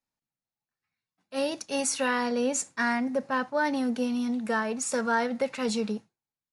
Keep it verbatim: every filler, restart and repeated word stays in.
Eight Israelis and the Papua New Guinean guide survived the tragedy.